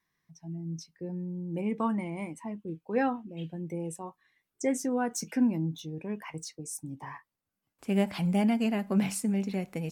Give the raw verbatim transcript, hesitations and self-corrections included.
저는 지금 멜번에 살고 있고요. 멜번대에서 재즈와 즉흥 연주를 가르치고 있습니다. 제가 간단하게라고 말씀을 드렸더니